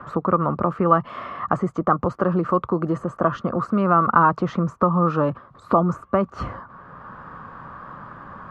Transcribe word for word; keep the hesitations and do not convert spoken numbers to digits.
súkromnom profile. Asi ste tam postrehli fotku, kde sa strašne usmievam a teším z toho, že som späť